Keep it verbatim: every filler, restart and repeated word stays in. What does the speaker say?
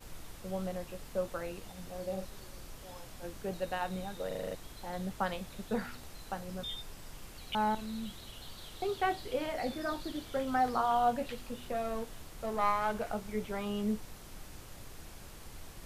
the women are just so great, and they're there for the good, the bad, and the ugly, and the funny, because they're funny women. Um, I think that's it. I did also just bring my log, just to show the log of your drains.